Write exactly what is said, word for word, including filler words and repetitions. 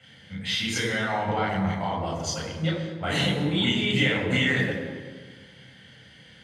She's sitting there all black. I'm like, oh, I love this lady. Yep. Like, we, yeah, weird.